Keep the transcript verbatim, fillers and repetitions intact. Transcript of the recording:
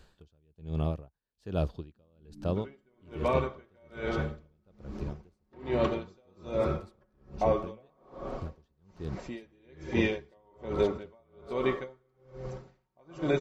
Entonces había tenido Navarra, se la adjudicaba el Estado y desde el prácticamente la posición que